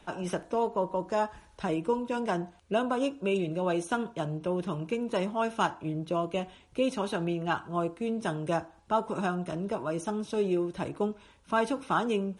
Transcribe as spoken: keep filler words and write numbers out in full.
二十多個國家提供將近兩百億美元嘅衛生、人道同經濟開發援助嘅基礎上面額外捐贈嘅，包括向緊急衛生需要提供快速反應